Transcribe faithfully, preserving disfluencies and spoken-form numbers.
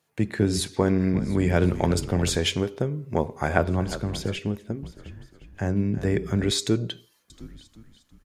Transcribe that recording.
Because when we had an honest conversation with them, well, I had an honest conversation with them, and they understood